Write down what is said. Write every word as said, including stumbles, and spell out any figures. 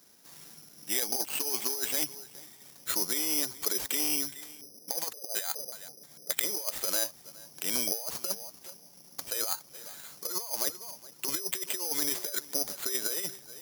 Dia gostoso hoje, hein? Chuvinha, fresquinho. Bom pra trabalhar. Pra quem gosta, né? Quem não gosta, sei lá. Ô, Ivan, mas tu viu o que, que o Ministério Público fez aí?